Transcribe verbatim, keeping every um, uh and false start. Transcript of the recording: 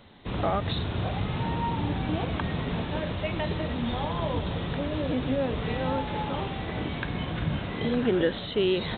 Crocs. You can just see